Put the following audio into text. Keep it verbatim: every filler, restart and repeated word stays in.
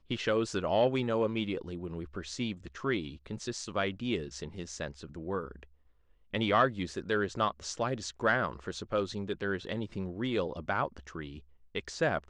He shows that all we know immediately when we perceive the tree consists of ideas in his sense of the word. And he argues that there is not the slightest ground for supposing that there is anything real about the tree except